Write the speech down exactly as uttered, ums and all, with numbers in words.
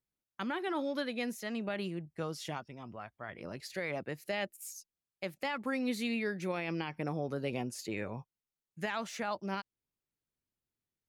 I'm not going to hold it against anybody who goes shopping on Black Friday. Like straight up, if that's if that brings you your joy, I'm not going to hold it against you. Thou shalt not